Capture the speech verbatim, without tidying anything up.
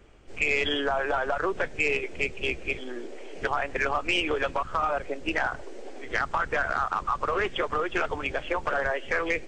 que la, la, la ruta que, que, que, que el, los, entre los amigos y la embajada de Argentina, que aparte a, a, aprovecho aprovecho la comunicación para agradecerle